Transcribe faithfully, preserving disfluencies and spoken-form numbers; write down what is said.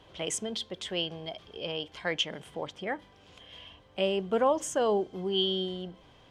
placement between a third year and fourth year. Uh, but also we